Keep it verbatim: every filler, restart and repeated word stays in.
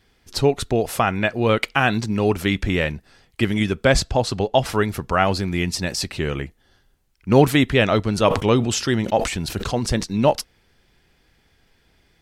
TalkSport Fan Network and NordVPN, giving you the best possible offering for browsing the internet securely. NordVPN opens up global streaming options for content not